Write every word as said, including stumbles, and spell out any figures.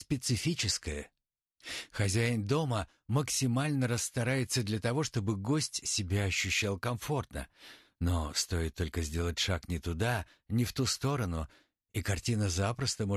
специфическое. Хозяин дома максимально расстарается для того, чтобы гость себя ощущал комфортно, но стоит только сделать шаг не туда, не в ту сторону, и картина запросто может